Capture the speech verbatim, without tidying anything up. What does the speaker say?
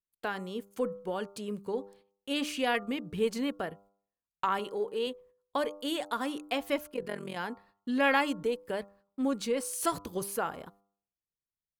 Pakistani football team को Asiad में भेजने पर आई ओ ए और ए आई एफ एफ के दरमियान लड़ाई देखकर मुझे सख्त गुस्सा आया।